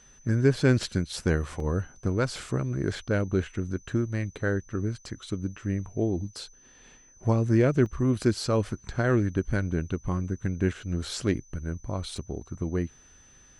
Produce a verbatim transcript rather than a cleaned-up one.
In this instance, therefore, the less firmly established of the two main characteristics of the dream holds, while the other proves itself entirely dependent upon the condition of sleep and impossible to the wake.